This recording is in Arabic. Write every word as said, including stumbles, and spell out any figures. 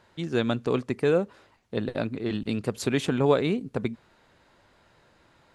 زي ما انت قلت كده. الانكابسوليشن اللي هو ايه، انت